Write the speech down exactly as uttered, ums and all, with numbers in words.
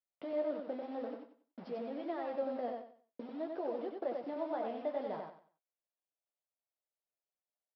ഒട്ടേറെ ഉൽപ്പന്നങ്ങളും ജനുവിനായതുകൊണ്ട് നിങ്ങൾക്ക് ഒരു പ്രശ്നവും വരേണ്ടതല്ല.